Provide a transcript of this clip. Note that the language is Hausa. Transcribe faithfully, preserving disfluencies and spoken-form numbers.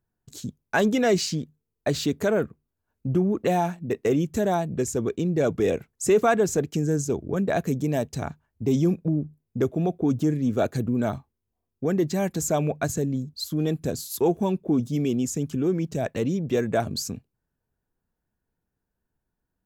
An gina shi a shekarar dubu ɗaya da ɗari tara da saba'in da biyar, sai fadar sarkin Zazzau wanda aka gina ta da yumɓu da kuma kogin River Kaduna, wanda jihar ta samo asali sunanta Tsohon Kogi mai nisan kilomita ɗari biyar da hamsin.